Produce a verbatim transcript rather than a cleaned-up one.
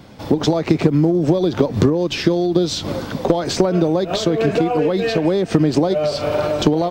Looks like he can move well. He's got broad shoulders, quite slender legs, so he can keep the weights away from his legs to allow